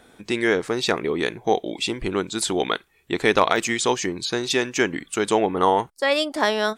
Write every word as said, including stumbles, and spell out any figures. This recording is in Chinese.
订阅、分享、留言或五星评论支持我们，也可以到 I G 搜寻生鲜眷侣追踪我们哦。最近藤原